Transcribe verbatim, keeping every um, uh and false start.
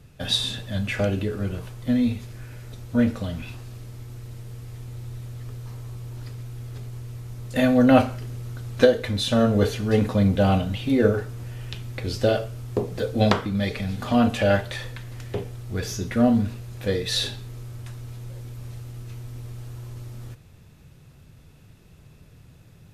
and try to get rid of any wrinkling. And we're not that concerned with wrinkling down in here, because that that won't be making contact with the drum face.